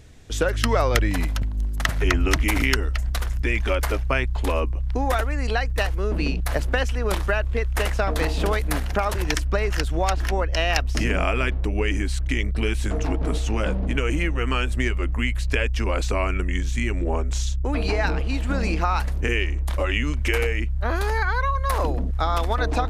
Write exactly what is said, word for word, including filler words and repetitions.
Sexuality. Hey, looky here. They got the Fight Club. Ooh, I really like that movie, especially when Brad Pitt takes off his short and proudly displays his washboard abs. Yeah, I like the way his skin glistens with the sweat. You know, he reminds me of a Greek statue I saw in the museum once. Ooh, yeah, he's really hot. Hey, are you gay? Uh, I don't know. Uh, want to talk